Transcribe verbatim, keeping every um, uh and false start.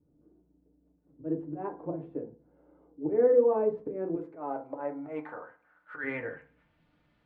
But it's that question. Where do I stand with God, my maker, creator?